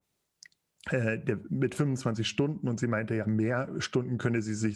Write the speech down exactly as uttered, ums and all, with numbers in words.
äh, der, mit fünfundzwanzig Stunden und sie meinte, ja, mehr Stunden könne sie sich